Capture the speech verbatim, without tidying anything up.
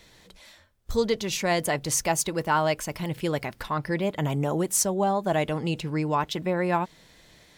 Pulled it to shreds. I've discussed it with Alex. I kind of feel like I've conquered it, and I know it so well that I don't need to rewatch it very often.